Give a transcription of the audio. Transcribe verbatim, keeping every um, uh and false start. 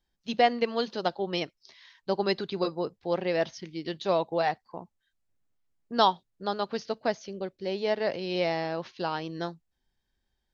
dipende molto da come, da come tu ti vuoi po- porre verso il videogioco, ecco. No, no, no, questo qua è single player e è offline.